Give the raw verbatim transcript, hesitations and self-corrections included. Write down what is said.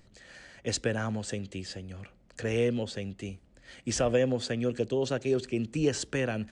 Esperamos en ti, Señor. Creemos en ti. Y sabemos, Señor, que todos aquellos que en ti esperan